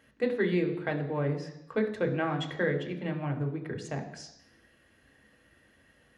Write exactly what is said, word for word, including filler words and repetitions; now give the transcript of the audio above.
"Good for you," cried the boys, quick to acknowledge courage even in one of the weaker sex.